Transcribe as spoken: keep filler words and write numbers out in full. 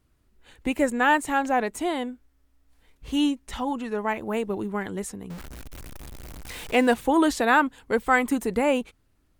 Because nine times out of ten, he told you the right way, but we weren't listening. And the foolish that I'm referring to today